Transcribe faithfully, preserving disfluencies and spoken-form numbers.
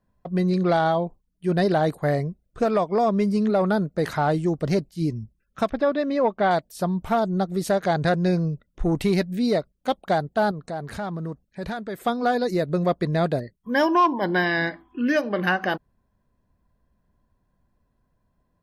แม่หญิงลาวอยู่ในหลายแขวงเพื่อหลอกล่อแม่หญิงเหล่านั้นไปขายอยู่ประเทศจีนข้าพเจ้าได้มีโอกาสสัมภาษณ์นักวิชาการท่านหนึ่งผู้ที่เฮ็ดเวียกกับการต้านการฆ่ามนุษย์ให้ท่านไปฟังรายละเอียดเบิ่งว่าเป็นแนวใดแนวโน้มอันน่ะเรื่องปัญหาการ